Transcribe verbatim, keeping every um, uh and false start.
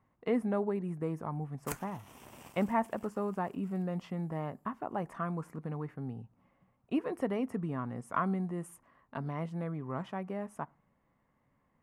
There's no way these days are moving so fast. In past episodes, I even mentioned that I felt like time was slipping away from me. Even today, to be honest, I'm in this imaginary rush, I guess. I,